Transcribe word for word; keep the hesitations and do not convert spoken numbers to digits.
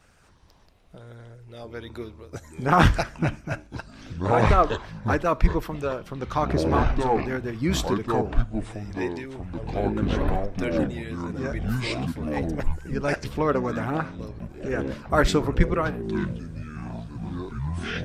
Uh, not very good, brother. No. I thought I thought people from the from the Caucasus Mountains over there, they're used to the cold. They, they do. I'm in America thirteen years and I've been in Florida for eight. You like the Florida weather, huh? Yeah. All right. So for people that